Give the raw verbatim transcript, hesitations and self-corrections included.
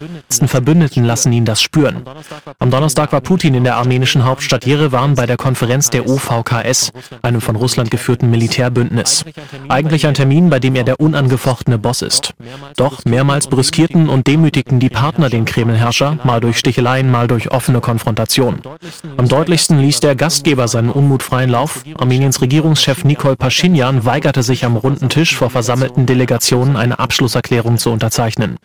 Verbündeten lassen ihn das spüren. Am Donnerstag war Putin in der armenischen Hauptstadt Jerewan bei der Konferenz der O V K S, einem von Russland geführten Militärbündnis. Eigentlich ein Termin, bei dem er der unangefochtene Boss ist. Doch mehrmals brüskierten und demütigten die Partner den Kreml-Herrscher, mal durch Sticheleien, mal durch offene Konfrontation. Am deutlichsten ließ der Gastgeber seinen Unmut freien Lauf. Armeniens Regierungschef Nikol Paschinjan weigerte sich am runden Tisch vor versammelten Delegationen eine Abschlusserklärung zu unterzeichnen.